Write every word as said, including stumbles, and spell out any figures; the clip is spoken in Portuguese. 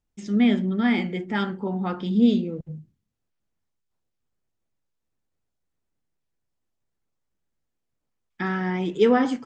Isso mesmo, não é? The Town com Rock in Rio? Ai, eu acho